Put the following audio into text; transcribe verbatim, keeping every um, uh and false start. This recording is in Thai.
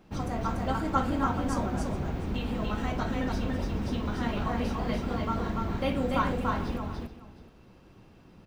เข้าใจเข้าใจแล้วคือตอนที่เราเพิ่งส่งส่งแบบดีเทลมาให้ตอนให้ตอนที่มันพิมพ์พิมพ์มาให้เอาไปเอาอะไรเพิ่มบ้างได้ดูไฟล์ที่เรา